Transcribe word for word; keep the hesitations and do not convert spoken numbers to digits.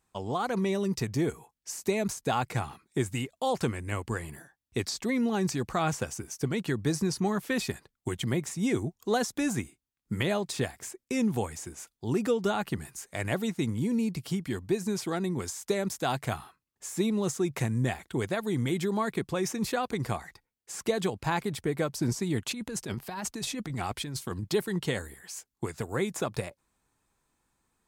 A lot of mailing to do. Stamps dot com is the ultimate no-brainer. It streamlines your processes to make your business more efficient, which makes you less busy. Mail checks, invoices, legal documents, and everything you need to keep your business running with Stamps dot com. Seamlessly connect with every major marketplace and shopping cart. Schedule package pickups and see your cheapest and fastest shipping options from different carriers with rates up to